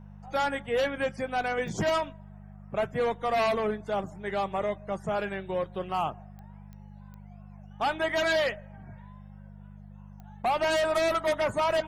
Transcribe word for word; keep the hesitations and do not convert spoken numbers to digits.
రాష్ట్రానికి ఏమి తెచ్చిందనే విషయం ప్రతి ఒక్కరూ ఆలోచించాల్సిందిగా మరొక్కసారి నేను కోరుతున్నా. అందుకని పదహైదు రోజులకు ఒకసారి